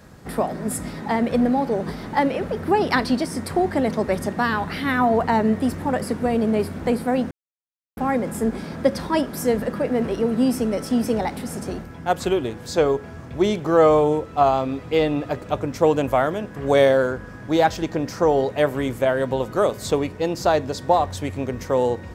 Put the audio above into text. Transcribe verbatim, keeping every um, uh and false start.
Um, in the model. Um, it would be great actually just to talk a little bit about how um, these products are grown in those, those very environments and the types of equipment that you're using that's using electricity. Absolutely. So we grow um, in a, a controlled environment where we actually control every variable of growth. So we, inside this box we can control